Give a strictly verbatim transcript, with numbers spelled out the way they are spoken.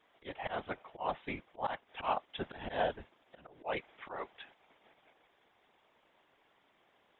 It has a glossy black top to the head and a white throat.